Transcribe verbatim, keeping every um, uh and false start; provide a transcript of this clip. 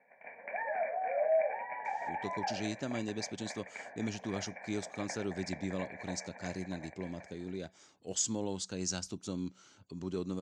útokov, čiže je tam aj nebezpečenstvo. Vieme, že tú vašu kyjevskú kanceláriu vedie bývalá ukrajinská kariérna diplomatka Julia Osmolovská, je zástupcom, bude od